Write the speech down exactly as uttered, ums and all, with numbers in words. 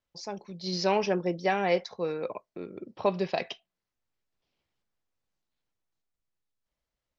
cinq ou dix ans, j'aimerais bien être euh, euh, prof de fac.